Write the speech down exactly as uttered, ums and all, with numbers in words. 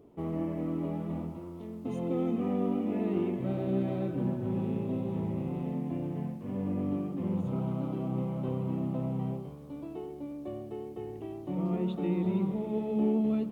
तेरी हो